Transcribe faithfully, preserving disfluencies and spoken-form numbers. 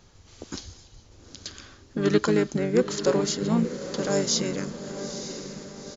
великолепный век второй сезон вторая серия